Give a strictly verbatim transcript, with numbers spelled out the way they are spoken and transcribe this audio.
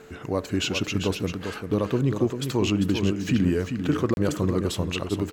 łatwiejszy, szybszy dostęp do ratowników, stworzylibyśmy filię tylko dla miasta Nowego Sącza, żeby